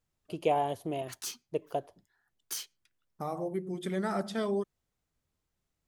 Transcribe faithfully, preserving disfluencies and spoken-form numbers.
कि क्या है इसमें है दिक्कत। हाँ वो भी पूछ लेना। अच्छा, और